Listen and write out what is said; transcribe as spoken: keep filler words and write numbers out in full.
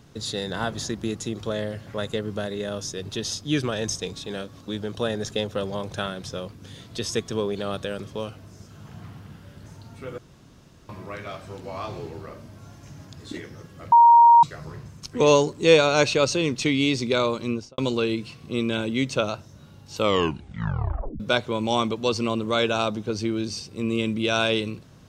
And obviously be a team player like everybody else and just use my instincts. You know, we've been playing this game for a long time, so just stick to what we know out there on the floor. On the radar for a while, or uh, is he a, a discovery? Well, yeah, actually I seen him two years ago in the Summer League in uh, Utah, so back of my mind, but wasn't on the radar because he was in the N B A and